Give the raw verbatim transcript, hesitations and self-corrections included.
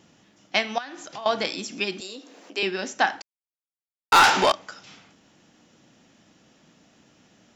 And once all that is ready, they will start artwork.